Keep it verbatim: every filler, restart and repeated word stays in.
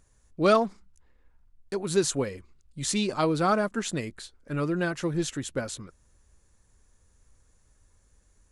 Well, it was this way. You see, I was out after snakes and other natural history specimens.